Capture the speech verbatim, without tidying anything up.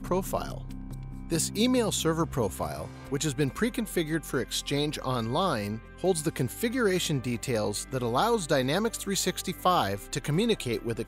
profile. This email server profile, which has been pre-configured for Exchange Online, holds the configuration details that allows Dynamics three sixty-five to communicate with